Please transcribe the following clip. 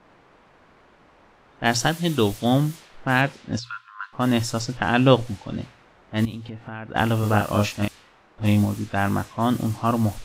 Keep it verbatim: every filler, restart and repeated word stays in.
در سطح دوم فرد نسبت به مکان احساس تعلق میکنه، یعنی اینکه فرد علاوه بر آشنایی موجود در مکان اونها رو